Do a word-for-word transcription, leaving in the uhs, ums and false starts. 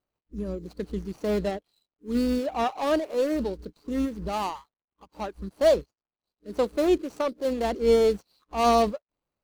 you know, the scriptures do say that we are unable to please God apart from faith. And so faith is something that is of